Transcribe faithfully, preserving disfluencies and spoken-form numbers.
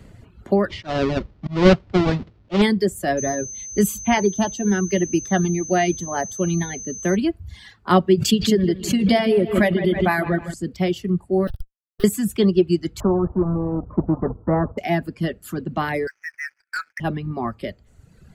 Port Charlotte, North Point, and DeSoto. This is Patty Ketchum. I'm going to be coming your way July twenty-ninth and thirtieth. I'll be teaching the two-day accredited biorepresentation course. This is going to give you the tools you need to be the best advocate for the buyer in the upcoming market.